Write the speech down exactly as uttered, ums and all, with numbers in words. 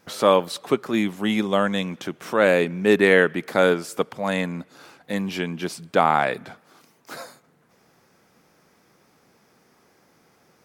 ourselves quickly relearning to pray midair because the plane engine just died.